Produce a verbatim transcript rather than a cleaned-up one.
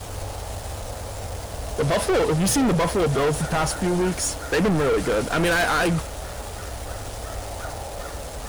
The Buffalo, have you seen the Buffalo Bills the past few weeks? They've been really good. I mean, I, I